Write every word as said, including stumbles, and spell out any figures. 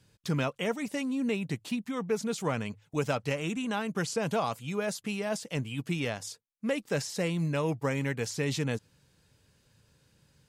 to mail everything you need to keep your business running with up to eighty-nine percent off U S P S and U P S. Make the same no-brainer decision as